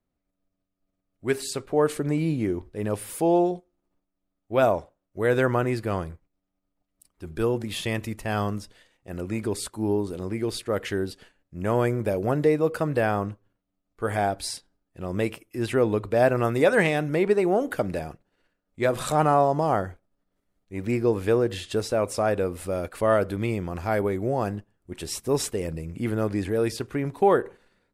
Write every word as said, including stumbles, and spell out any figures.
with support from the E U, they know full well where their money's going to build these shanty towns and illegal schools and illegal structures, knowing that one day they'll come down, perhaps, and it'll make Israel look bad. And on the other hand, maybe they won't come down. You have Khan al-Amar, the illegal village just outside of uh, Kfar Adumim on Highway one, which is still standing, even though the Israeli Supreme Court